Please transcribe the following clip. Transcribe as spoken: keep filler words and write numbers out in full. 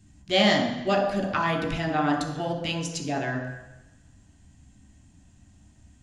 Then, what could I depend on to hold things together?